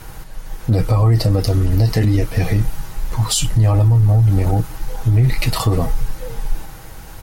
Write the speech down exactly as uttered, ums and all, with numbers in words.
La parole est à Madame Nathalie Appéré, pour soutenir l'amendement numéro mille quatre-vingts.